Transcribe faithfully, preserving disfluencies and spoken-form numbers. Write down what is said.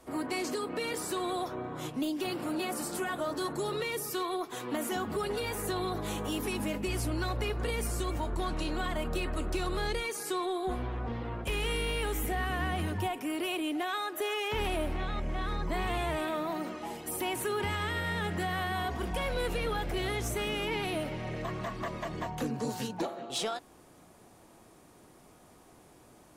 Desde o berço, ninguém conhece o struggle do começo, mas eu conheço, e viver disso não tem preço. Vou continuar aqui porque eu mereço. Eu sei o que é querer e não ter, não, censurada por quem me viu a crescer. Quem duvidou, já